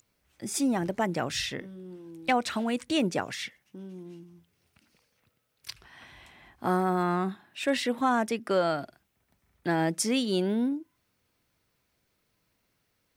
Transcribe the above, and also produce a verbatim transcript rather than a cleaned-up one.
信仰的绊脚石，要成为垫脚石。嗯，呃，说实话，这个呃指引